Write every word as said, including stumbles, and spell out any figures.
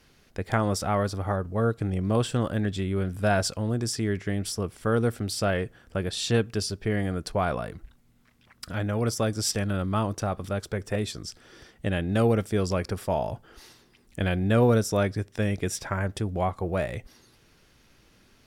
The countless hours of hard work and the emotional energy you invest only to see your dreams slip further from sight like a ship disappearing in the twilight. I know what it's like to stand on a mountaintop of expectations, and I know what it feels like to fall. And I know what it's like to think it's time to walk away.